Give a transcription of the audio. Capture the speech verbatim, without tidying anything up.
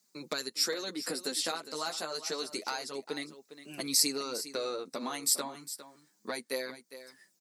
by the trailer, because the shot, the last shot of the trailer is the eyes opening, and you see the the, the Mind Stone right there.